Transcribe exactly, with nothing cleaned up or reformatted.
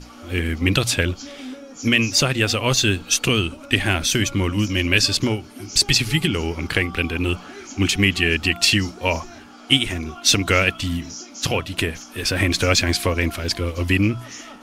øh, mindretal. Men så har de altså også strøget det her søgsmål ud med en masse små specifikke love omkring blandt andet multimediedirektiv og e-handel, som gør, at de tror, de kan altså, have en større chance for rent faktisk at, at vinde.